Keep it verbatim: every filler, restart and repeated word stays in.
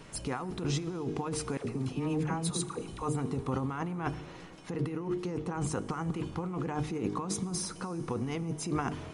Autor žive u Poljskoj, Argentini i Francuskoj, poznate po romanima Frederike, Transatlantik, Pornografija i kosmos, kao i po dnevnicima